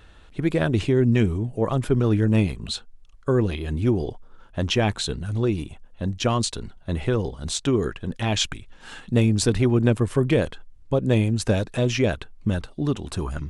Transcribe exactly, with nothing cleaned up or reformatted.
He began to hear new or unfamiliar names, Early and Ewell, and Jackson and Lee, and Johnston and Hill and Stewart and Ashby, names that he would never forget, but names that as yet meant little to him.